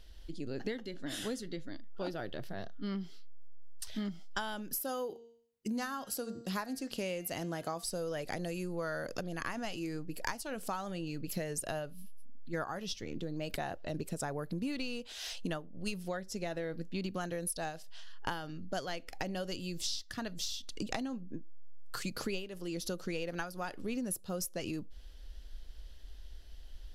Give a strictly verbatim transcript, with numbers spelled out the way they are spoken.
ridiculous. They're different. Boys are different. Boys are different. Mm. Mm. Um. So now, so having two kids and like also like I know you were. I mean, I met you. Because I started following you because of your artistry and doing makeup, and because I work in beauty. You know, we've worked together with Beauty Blender and stuff. Um. But like, I know that you've sh kind of. Sh I know creatively, you're still creative, and I was reading this post that you